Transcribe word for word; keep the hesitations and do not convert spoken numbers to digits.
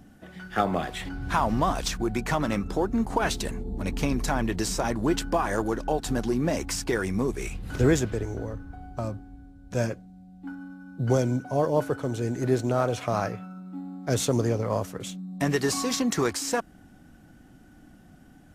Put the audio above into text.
How much? How much would become an important question when it came time to decide which buyer would ultimately make Scary Movie. There is a bidding war. Uh, that when our offer comes in, it is not as high as some of the other offers. And the decision to accept